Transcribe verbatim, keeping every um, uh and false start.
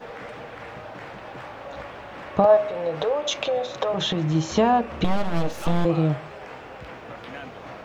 Папины дочки, сто шестьдесят первая серия.